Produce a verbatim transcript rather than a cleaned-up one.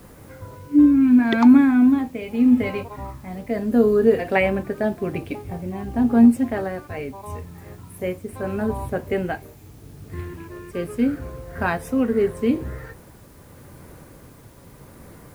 ஆமாம் ஆமாம் தெரியும் தெரியும். எனக்கு அந்த ஊர் கிளைமேட்டு தான் பிடிக்கும், அதனால தான் கொஞ்சம் கலர் ஆயிடுச்சு. ചേച്ചി சொன்னது சத்தியம்தான். ചേച്ചി കാശ് കൊടു ചേച്ചി.